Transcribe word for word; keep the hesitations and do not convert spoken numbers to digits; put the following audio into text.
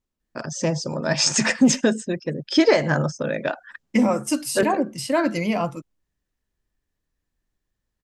センスもないしって感じはするけど、綺麗なの、それが。いや、ちょっとだって、調べて、調べてみよう、後で。